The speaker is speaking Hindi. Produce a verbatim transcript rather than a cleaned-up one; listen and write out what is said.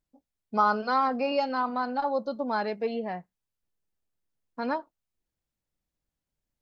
मानना आगे या ना मानना वो तो तुम्हारे पे ही है है ना।